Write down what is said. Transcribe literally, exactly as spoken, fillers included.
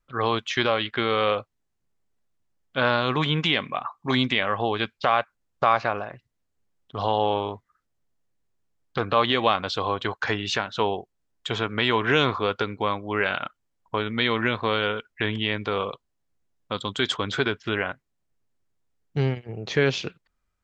然后去到一个呃录音点吧，录音点，然后我就扎扎下来，然后等到夜晚的时候就可以享受，就是没有任何灯光污染，或者没有任何人烟的那种最纯粹的自然。嗯，确实。